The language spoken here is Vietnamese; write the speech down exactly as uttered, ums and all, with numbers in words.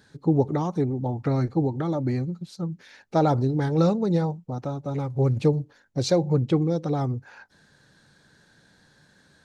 Khu vực đó thì bầu trời, khu vực đó là biển. Xong ta làm những mảng lớn với nhau và ta ta làm hình chung, và sau hình chung đó ta làm